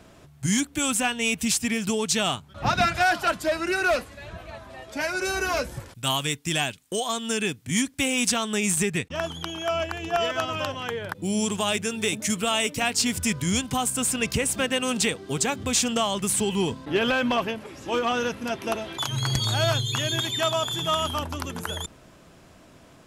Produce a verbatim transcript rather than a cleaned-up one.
Büyük bir özenle yetiştirildi ocağa. Hadi arkadaşlar çeviriyoruz. Çeviriyoruz. Davetliler o anları büyük bir heyecanla izledi. Uğur Vaydın ve Kübra Eker çifti düğün pastasını kesmeden önce ocak başında aldı soluğu. Yerleyin bakayım. Koy Hazrettin etlere. Evet, yeni bir kebapçı daha katıldı bize.